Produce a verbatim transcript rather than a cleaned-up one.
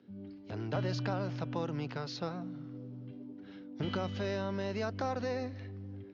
Y anda descalza por mi casa, un café a media tarde.